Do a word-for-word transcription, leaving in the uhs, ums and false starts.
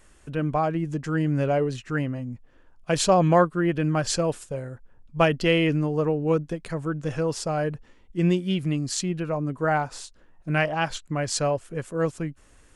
It embodied the dream that I was dreaming. I saw Marguerite and myself there, by day in the little wood that covered the hillside, in the evening seated on the grass, and I asked myself if earthly